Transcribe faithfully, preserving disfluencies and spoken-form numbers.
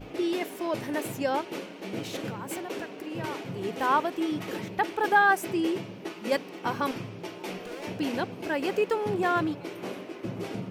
P F O धनस्य निष्कासनप्रक्रिया एतावती कष्टप्रदा अस्ति यत् अहम् इतोपि न प्रयतितुं यामि।